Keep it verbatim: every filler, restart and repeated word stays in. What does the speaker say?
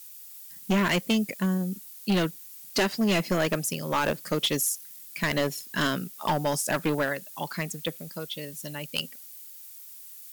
Yeah, I think, um, you know, definitely I feel like I'm seeing a lot of coaches kind of um, almost everywhere, all kinds of different coaches. And I think